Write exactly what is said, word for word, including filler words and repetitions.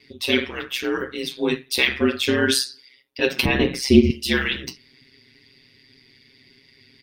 temperature is with temperatures that can exceed during